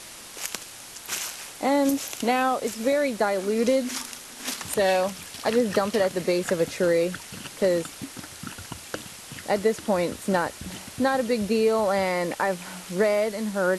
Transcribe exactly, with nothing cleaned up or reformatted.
And now it's very diluted, so I just dump it at the base of a tree, because at this point it's not not a big deal, and I've read and heard